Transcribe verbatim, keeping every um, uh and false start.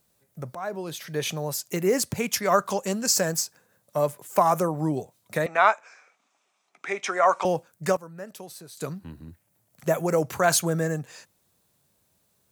the Bible is traditionalist. It is patriarchal in the sense of father rule, okay? Not patriarchal governmental system mm-hmm. that would oppress women and